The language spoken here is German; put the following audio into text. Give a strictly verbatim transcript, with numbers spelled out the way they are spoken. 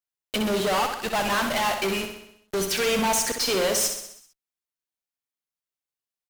In New York übernahm er in The Three Musketeers